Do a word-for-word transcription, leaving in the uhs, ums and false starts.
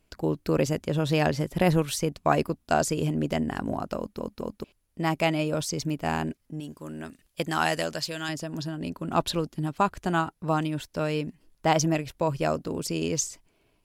kulttuuriset ja sosiaaliset resurssit vaikuttaa siihen, miten nämä muotoutuu. Nämäkään ei ole siis mitään, niin kuin, että nämä ajateltaisiin jonain semmoisena niin kuin absoluuttisena faktana, vaan just toi, tämä esimerkiksi pohjautuu siis